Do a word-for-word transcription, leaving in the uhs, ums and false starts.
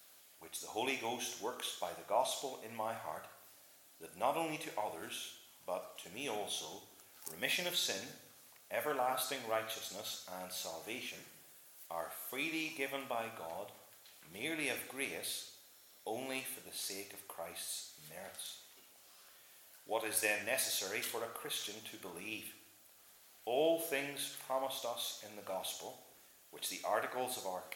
which the Holy Ghost works by the gospel in my heart, that not only to others, but to me also, remission of sin, everlasting righteousness, and salvation are freely given by God, merely of grace, only for the sake of Christ's merits. What is then necessary for a Christian to believe? All things promised us in the gospel, which the articles of our